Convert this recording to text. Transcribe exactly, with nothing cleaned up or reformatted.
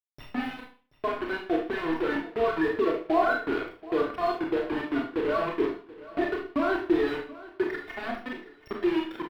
fundamental things that are important to the market for a concept that we can put out there. And the first is the capacity to be